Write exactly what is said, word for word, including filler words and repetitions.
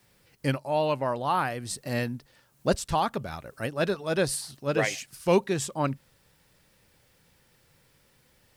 in all of our lives. And let's talk about it, right? Let it, let us, let right. us focus on